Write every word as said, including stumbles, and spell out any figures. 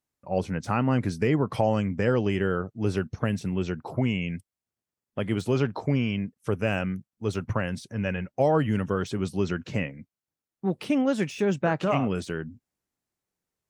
alternate timeline, because they were calling their leader Lizard Prince and Lizard Queen. Like it was Lizard Queen for them, Lizard Prince, and then in our universe it was Lizard King. Well, King Lizard shows back King up. King Lizard.